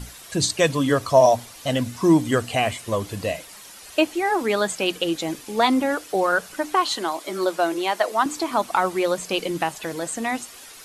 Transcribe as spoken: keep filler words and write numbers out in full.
to schedule your call and improve your cash flow today. If you're a real estate agent, lender, or professional in Livonia that wants to help our real estate investor listeners,